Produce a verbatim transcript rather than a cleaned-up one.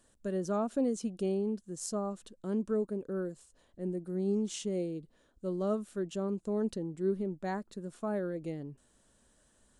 But as often as he gained the soft, unbroken earth and the green shade, the love for John Thornton drew him back to the fire again.